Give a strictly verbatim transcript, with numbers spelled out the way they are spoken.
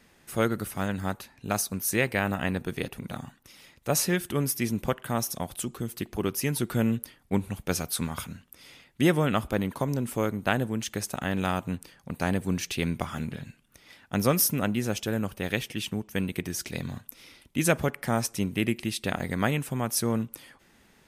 Folge gefallen hat, lass uns sehr gerne eine Bewertung da. Das hilft uns, diesen Podcast auch zukünftig produzieren zu können und noch besser zu machen. Wir wollen auch bei den kommenden Folgen deine Wunschgäste einladen und deine Wunschthemen behandeln. Ansonsten an dieser Stelle noch der rechtlich notwendige Disclaimer. Dieser Podcast dient lediglich der Allgemeininformation